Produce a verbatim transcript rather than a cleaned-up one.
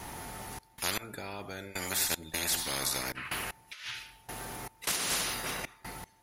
Angaben müssen lesbar sein.